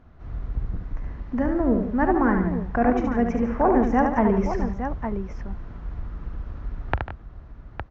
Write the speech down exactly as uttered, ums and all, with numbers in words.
Да ну, нормально. Короче, два телефона взял Алису.